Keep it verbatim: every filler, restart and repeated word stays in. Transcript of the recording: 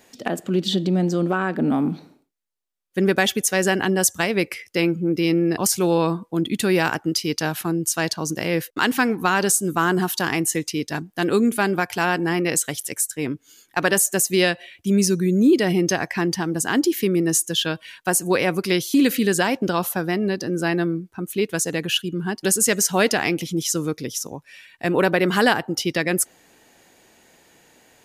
als politische Dimension wahrgenommen. Wenn wir beispielsweise an Anders Breivik denken, den Oslo- und Utøya-Attentäter von zweitausendelf. Am Anfang war das ein wahnhafter Einzeltäter. Dann irgendwann war klar, nein, der ist rechtsextrem. Aber dass, dass wir die Misogynie dahinter erkannt haben, das Antifeministische, was, wo er wirklich viele, viele Seiten drauf verwendet in seinem Pamphlet, was er da geschrieben hat, das ist ja bis heute eigentlich nicht so wirklich so. Ähm, oder bei dem Halle-Attentäter ganz